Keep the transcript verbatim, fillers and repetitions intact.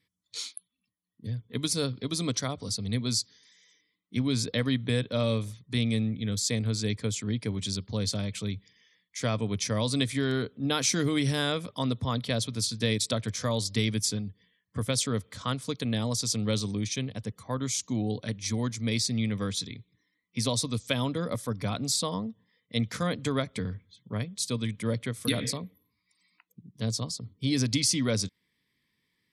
Yeah, it was a it was a metropolis. I mean, it was it was every bit of being in, you know, San Jose, Costa Rica, which is a place I actually traveled with Charles. And if you're not sure who we have on the podcast with us today, it's Doctor Charles Davidson, professor of conflict analysis and resolution at the Carter School at George Mason University. He's also the founder of Forgotten Song and current director, right? Still the director of Forgotten yeah, yeah. Song? That's awesome. He is a D C resident.